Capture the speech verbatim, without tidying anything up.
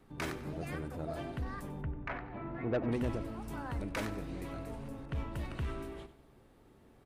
Jalan-jalan. Udah menitnya aja. Bentar menit.